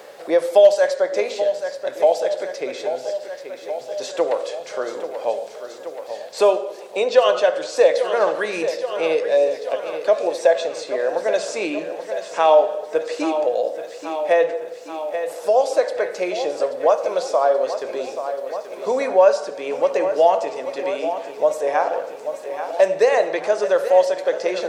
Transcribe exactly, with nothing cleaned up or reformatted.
We have false expectations, and false expectations distort true hope. So in John chapter six, we're going to read a, a, a couple of sections here, and we're going to see how the people had false expectations of what the Messiah was to be, who he was to be, and what they wanted him to be once they had him. And then, because of their false expectations